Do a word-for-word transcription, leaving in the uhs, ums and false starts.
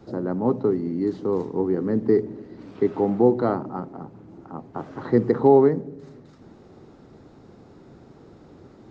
a la moto, y eso obviamente que convoca a, a, a, a gente joven